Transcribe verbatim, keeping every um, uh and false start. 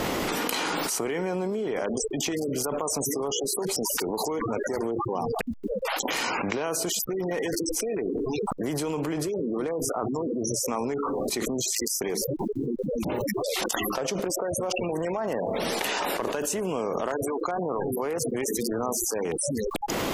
В современном мире обеспечение безопасности вашей собственности выходит на первый план. Для осуществления этих целей видеонаблюдение является одной из основных технических средств. Хочу представить вашему вниманию портативную радиокамеру вэ эс двести двенадцать а эс.